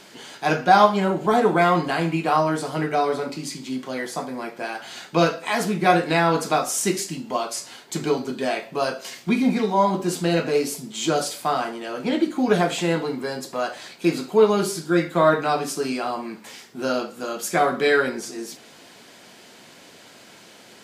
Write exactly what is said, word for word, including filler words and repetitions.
at about, you know, right around ninety dollars, one hundred dollars on T C G Player, something like that. But as we've got it now, it's about sixty bucks to build the deck. But we can get along with this mana base just fine, you know. Again, it'd be cool to have Shambling Vince, but Caves of Koilos is a great card, and obviously um, the, the Scoured Barrens is